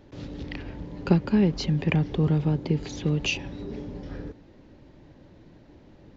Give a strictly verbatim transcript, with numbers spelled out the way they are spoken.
какая температура воды в сочи